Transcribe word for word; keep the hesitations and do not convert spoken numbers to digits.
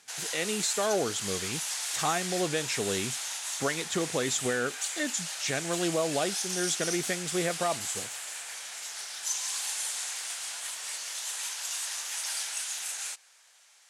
any Star Wars movie, time will eventually bring it to a place where it's generally well liked and there's going to be things we have problems with.